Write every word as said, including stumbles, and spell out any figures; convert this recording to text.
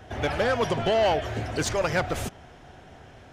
The man with the ball is going to have to